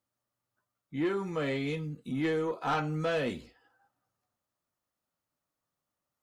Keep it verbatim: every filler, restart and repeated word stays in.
You mean you and me?